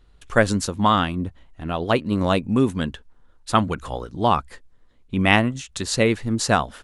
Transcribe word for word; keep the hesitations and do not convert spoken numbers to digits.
presence of mind, and a lightning-like movement, some would call it luck, he managed to save himself